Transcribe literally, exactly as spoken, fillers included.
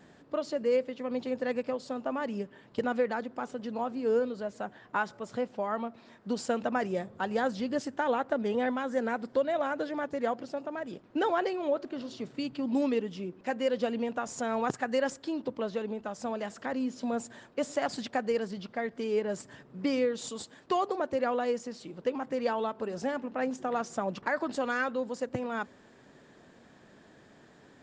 proceder efetivamente à entrega que é o Santa Maria, que na verdade passa de nove anos essa, aspas, reforma do Santa Maria. Aliás, diga-se, está lá também armazenado toneladas de material para o Santa Maria. Não há nenhum outro que justifique o número de cadeira de alimentação, as cadeiras quíntuplas de alimentação, aliás, caríssimas, excesso de cadeiras e de carteiras, berços, todo o material lá é excessivo. Tem material lá, por exemplo, para instalação de ar-condicionado, você tem lá